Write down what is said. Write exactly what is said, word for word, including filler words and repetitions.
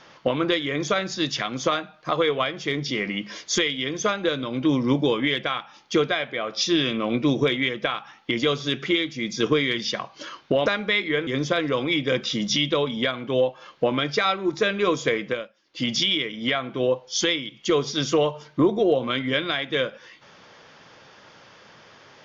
我们的盐酸是强酸，它会完全解离，所以盐酸的浓度如果越大，就代表次浓度会越大，也就是 pH 值会越小。我三杯原盐酸溶液的体积都一样多，我们加入蒸馏水的体积也一样多，所以就是说，如果我们原来的